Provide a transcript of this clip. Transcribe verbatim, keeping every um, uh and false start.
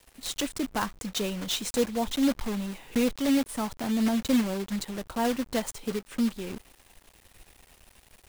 It drifted back to Jane as she stood watching the pony hurtling itself down the mountain road until the cloud of dust hid it from view.